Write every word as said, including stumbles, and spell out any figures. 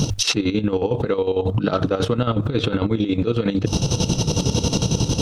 Sí, no, pero la verdad suena, pues, suena muy lindo, suena interesante.